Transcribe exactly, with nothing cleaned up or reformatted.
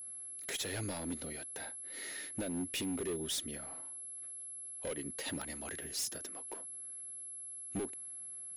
그제야 마음이 놓였다. 난 빙그레 웃으며 어린 태만의 머리를 쓰다듬었고 목